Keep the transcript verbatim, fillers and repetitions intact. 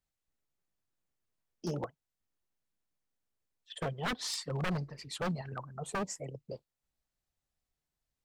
Y bueno, soñar, seguramente sí sueñan, lo que no sé es el qué.